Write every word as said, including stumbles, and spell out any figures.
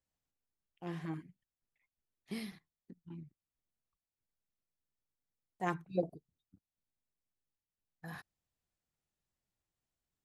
Ajá. Tampoco.